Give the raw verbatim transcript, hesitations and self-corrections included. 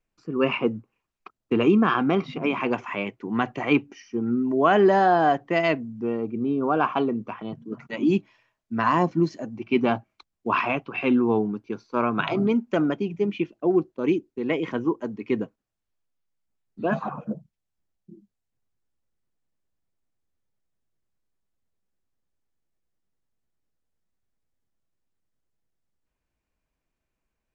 بص الواحد تلاقيه ما عملش اي حاجه في حياته، ما تعبش ولا تعب جنيه ولا حل امتحانات، وتلاقيه معاه فلوس قد كده وحياته حلوه ومتيسره، مع ان انت اما تيجي تمشي في اول طريق تلاقي خازوق قد كده. بس